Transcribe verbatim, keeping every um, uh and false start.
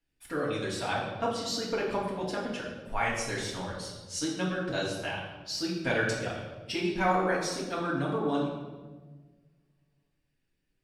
Fur on either side helps you sleep at a comfortable temperature, quiets their snores. Sleep Number does that. Sleep better together. J D Power ranks Sleep Number number one